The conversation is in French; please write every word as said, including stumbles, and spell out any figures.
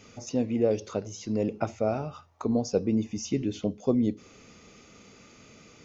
L'ancien village traditionnel Afar commence à bénéficier de son premier